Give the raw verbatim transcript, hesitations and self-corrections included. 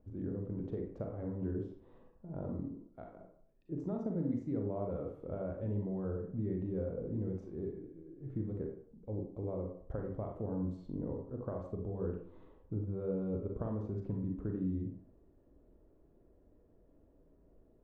that you're hoping to take to Islanders. Um, uh, it's not something we see a lot of uh, anymore. The idea, you know, it's it, if you look at a, a lot of party platforms, you know, across the board, the the promises can be pretty